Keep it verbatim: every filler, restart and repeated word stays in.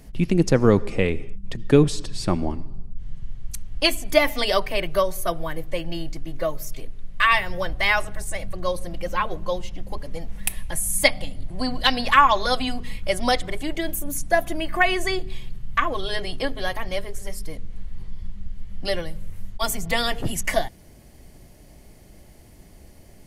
Do you think it's ever okay to ghost someone? It's definitely okay to ghost someone if they need to be ghosted. I am one thousand percent for ghosting because I will ghost you quicker than a second. We, I mean, I'll love you as much, but if you're doing some stuff to me crazy, I will literally, it'll be like I never existed. Literally. Once he's done, he's cut.